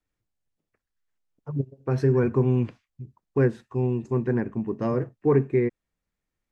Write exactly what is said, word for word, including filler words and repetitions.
A mí me pasa igual con, pues, con, con tener computadora, porque